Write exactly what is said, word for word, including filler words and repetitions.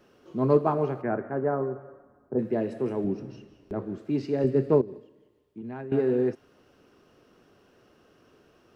No nos vamos a quedar callados frente a estos abusos. La justicia es de todos y nadie debe